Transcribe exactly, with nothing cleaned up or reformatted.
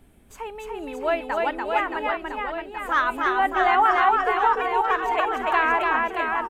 ใช่ไม่มีเว้ยแต่ว่าแต่ว่ามันมันสามเดือนแล้วแล้วแล้วไม่ได้การใช้เหมือนกัน